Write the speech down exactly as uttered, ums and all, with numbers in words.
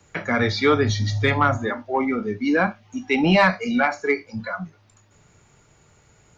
careció de sistemas de apoyo de vida y tenía el lastre en cambio.